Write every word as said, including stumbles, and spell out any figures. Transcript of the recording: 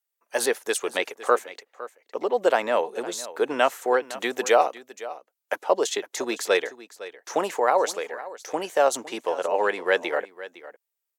as if this would make it perfect. But little did I know, it was good enough for it to do the job. I published it two weeks later. twenty-four hours later, twenty thousand people had already read the article.